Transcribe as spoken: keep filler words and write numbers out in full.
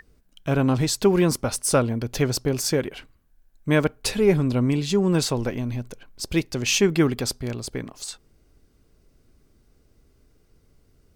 är en av historiens bäst säljande tv-spelserier. Med över trehundra miljoner sålda enheter, spritt över tjugo olika spel och spin-offs.